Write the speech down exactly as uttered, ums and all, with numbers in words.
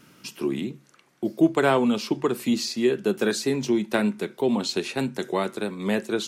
construir ocuparà una superfície de tres-cents huitanta coma seixanta-quatre metres